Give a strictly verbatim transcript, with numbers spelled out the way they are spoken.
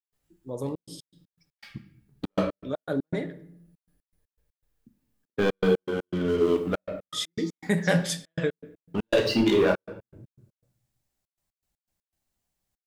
ما اظنش. لا المانيا. أه... لا لا تشيلي.